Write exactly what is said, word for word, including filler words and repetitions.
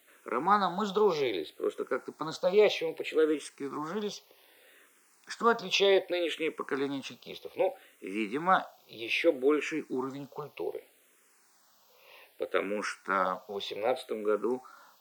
Романом мы сдружились, просто как-то по-настоящему, по-человечески сдружились. Что отличает нынешнее поколение чекистов? Ну, видимо, еще больший уровень культуры. Потому что в восемнадцатом году